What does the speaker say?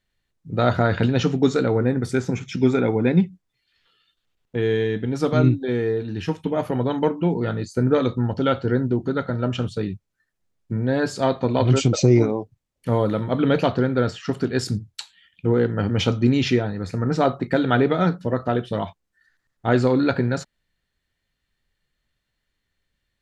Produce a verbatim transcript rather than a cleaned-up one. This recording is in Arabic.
ده هيخليني اشوف الجزء الاولاني، بس لسه ما شفتش الجزء الاولاني. إيه، بالنسبه بقى ل- اللي شفته بقى في رمضان برضو، يعني السنه دي بقى لما طلع ترند وكده، كان لام شمسيه. الناس قعدت تطلعه لام ترند شمسية، اول. اه. اه، لما قبل ما يطلع ترند انا شفت الاسم، اللي هو ما ما شدنيش يعني، بس لما الناس قعدت تتكلم عليه بقى اتفرجت عليه بصراحه. عايز اقول لك الناس